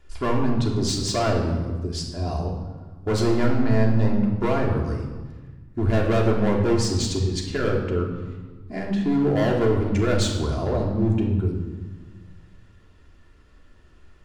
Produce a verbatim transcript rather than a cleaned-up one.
Thrown into the society of this Al was a young man named Brierly, who had rather more basis to his character, and who, although he dressed well and moved in good